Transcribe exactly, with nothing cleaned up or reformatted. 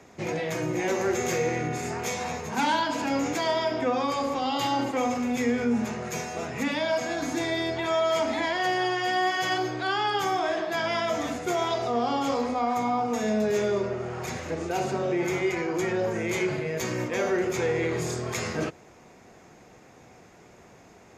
And never fades. I shall not go far from you. My hand is in your hand. Oh, and I will stroll along with you. And I shall be with thee in every place.